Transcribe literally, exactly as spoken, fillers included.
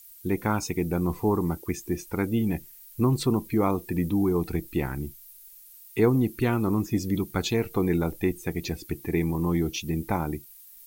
Le case che danno forma a queste stradine non sono più alte di due o tre piani, e ogni piano non si sviluppa certo nell'altezza che ci aspetteremmo noi occidentali,